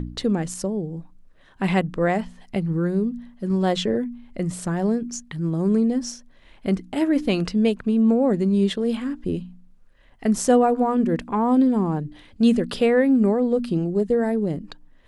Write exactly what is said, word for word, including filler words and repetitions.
to my soul. I had breath and room and leisure and silence and loneliness and everything to make me more than usually happy. And so I wandered on and on, neither caring nor looking whither I went,